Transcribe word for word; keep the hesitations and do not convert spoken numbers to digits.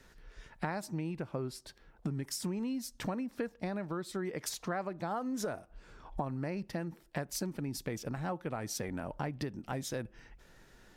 asked me to host the McSweeney's twenty-fifth Anniversary Extravaganza on May tenth at Symphony Space. And how could I say no? I didn't. I said,